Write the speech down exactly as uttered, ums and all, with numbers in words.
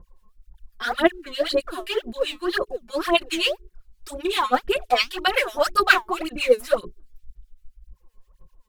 আমার প্রিয় লেখকের বইগুলো উপহার দিয়ে তুমি আমাকে একেবারে হতবাক করে দিয়েছো।